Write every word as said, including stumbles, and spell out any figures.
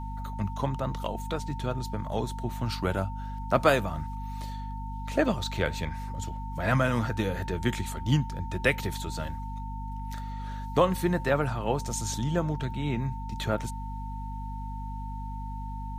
und kommt dann drauf, dass die Turtles beim Ausbruch von Shredder dabei waren. Cleveres Kerlchen. Also meiner Meinung nach hätte er, hätte er wirklich verdient, ein Detective zu sein. Don findet derweil heraus, dass das lila Mutagen die Turtles